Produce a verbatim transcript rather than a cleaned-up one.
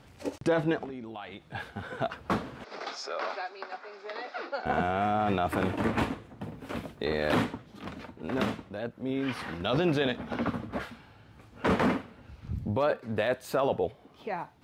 Definitely light. So. Does that mean nothing's in it? Ah, uh, nothing. Yeah. No, that means nothing's in it. But that's sellable. Yeah.